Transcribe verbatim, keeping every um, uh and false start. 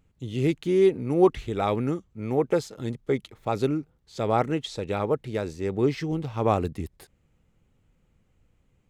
یہِ ہیٚکہِ نوٹ ہلاونہٕ، نوٹَس أنٛدۍ پٔکھۍ فضل، سوارنٕچ سجاوٹ یا زیبٲئشہِ ہُنٛد حوالہٕ دِتھ۔